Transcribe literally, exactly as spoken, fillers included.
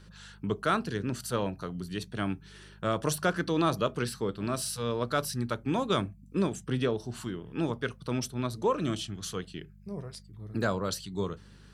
бэккантри, ну, в целом, как бы здесь прям... Э, просто как это у нас, да, происходит? У нас э, локаций не так много, ну, в пределах Уфы. Ну, во-первых, потому что у нас горы не очень высокие. Ну, Уральские горы. Да, Уральские горы.